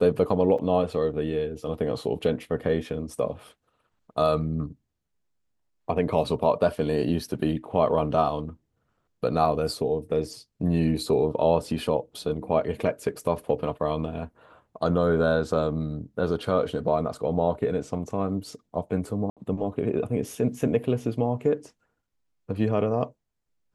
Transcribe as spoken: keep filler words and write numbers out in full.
they've become a lot nicer over the years, and I think that's sort of gentrification and stuff. Um, I think Castle Park definitely it used to be quite run down, but now there's sort of there's new sort of arty shops and quite eclectic stuff popping up around there. I know there's um there's a church nearby and that's got a market in it sometimes. I've been to mar- the market. I think it's Saint Saint Nicholas's Market. Have you heard of that?